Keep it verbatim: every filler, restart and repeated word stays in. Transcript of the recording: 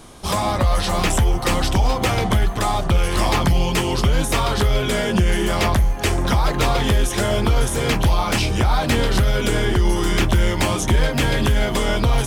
Хороша, сука, чтобы быть правдой. Кому нужны сожаления? Когда есть Хеннесси, плачь, я не жалею. И ты мозги мне не выносишь.